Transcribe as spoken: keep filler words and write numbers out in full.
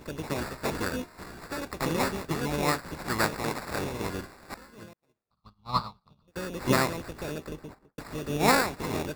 to begin to proceed. Cannot be more directly associated with loyalty. Now,